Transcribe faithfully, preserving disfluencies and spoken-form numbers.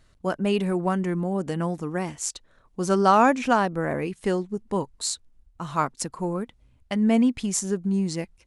What made her wonder more than all the rest was a large library filled with books, a harpsichord, and many pieces of music.